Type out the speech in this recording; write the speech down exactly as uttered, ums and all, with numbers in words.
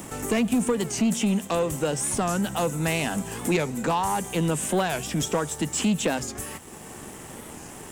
Thank you for the teaching of the Son of Man. We have God in the flesh who starts to teach us